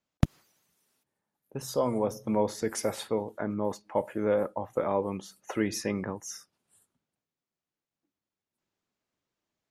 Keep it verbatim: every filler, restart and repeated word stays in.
This song was the most successful and most popular of the album's three singles.